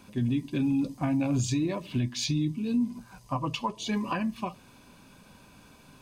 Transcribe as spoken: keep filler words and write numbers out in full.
Der liegt in einer sehr flexiblen, aber trotzdem einfach